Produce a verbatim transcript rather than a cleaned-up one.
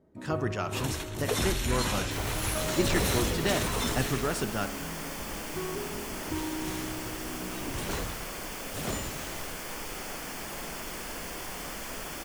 Coverage options that fit your budget. Get your quote today at Progressive dot com.